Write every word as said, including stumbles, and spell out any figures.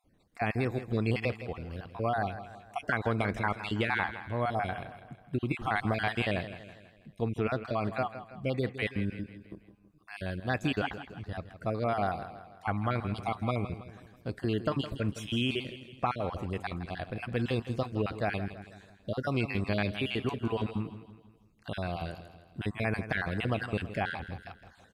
การที่ควบคุมนี้ให้ได้ผลนะเพราะว่าต่างคนต่างทำไม่ยากเพราะว่าดูที่ผ่านมาเนี่ยกรมศุลกากรก็ไม่ได้เป็นหน้าที่หลักนะครับเขาก็ทำมั่งทำมั่งก็คือต้องมีคนชี้เป้าถึงจะทำได้เพราะฉะนั้นเป็นเรื่องที่ต้องบูรณาการแล้วก็ต้องมีหน่วยงานที่รวบรวมหน่วยงานต่างๆนี้มาดำเนินการนะครับ